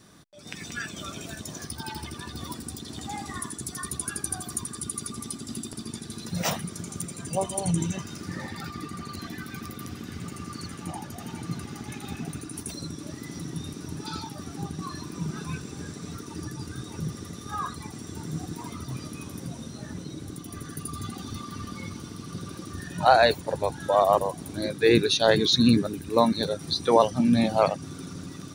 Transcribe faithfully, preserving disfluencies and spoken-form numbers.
ai perbapak ne dei le shai sing ban long era festival hang ne ha